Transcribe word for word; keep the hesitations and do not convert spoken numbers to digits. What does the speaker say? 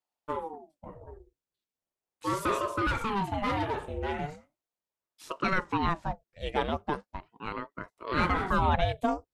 Se quedó pegado y ganó Casper. Ahora favorito.